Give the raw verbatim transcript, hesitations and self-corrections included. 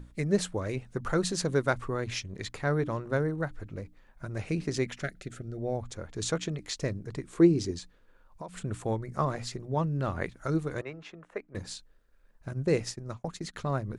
In this way, the process of evaporation is carried on very rapidly, and the heat is extracted from the water to such an extent that it freezes, often forming ice in one night over an inch in thickness, and this in the hottest climate